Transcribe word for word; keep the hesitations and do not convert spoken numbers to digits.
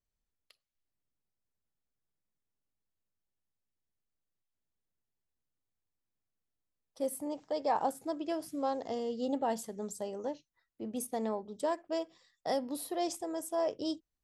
Kesinlikle ya, aslında biliyorsun ben e, yeni başladım sayılır. Bir, bir sene olacak ve e, bu süreçte mesela ilk